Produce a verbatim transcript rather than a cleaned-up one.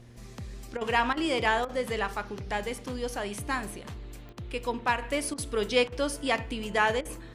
Programa liderado desde la Facultad de Estudios a Distancia, que comparte sus proyectos y actividades